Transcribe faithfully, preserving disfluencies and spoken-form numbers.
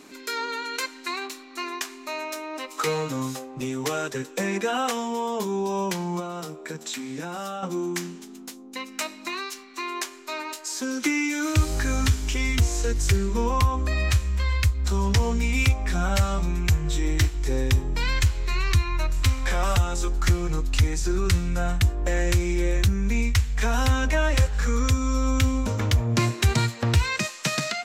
この庭で笑顔を分かち合う過ぎゆく季節を共に感じて家族の絆永遠に輝く